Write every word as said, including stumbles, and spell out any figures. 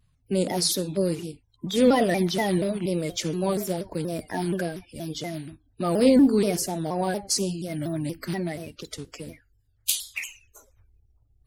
Ni asubuhi. Jua la njano limechomoza kwenye anga ya njano. Mawingu ya samawati yanaonekana yakitokea.